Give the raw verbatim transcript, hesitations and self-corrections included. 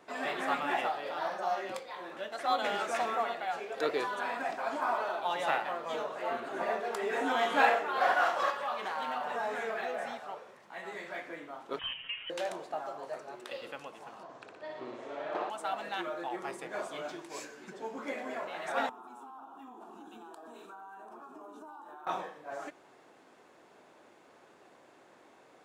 Okay. Oh yeah. Defend mode, defend mode. 我三蚊啦，哦，快些，研究过。我不可以不用。